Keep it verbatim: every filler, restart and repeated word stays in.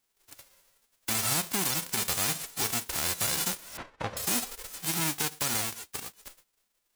Im harten Röntgenbereich wurden teilweise auch hochfliegende Ballons benutzt.